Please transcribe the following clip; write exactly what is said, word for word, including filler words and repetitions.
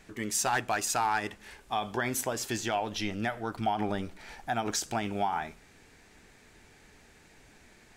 We're doing side-by-side uh, brain slice physiology and network modeling, and I'll explain why.